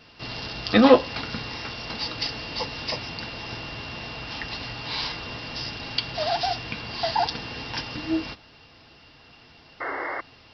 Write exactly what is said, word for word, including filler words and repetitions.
이거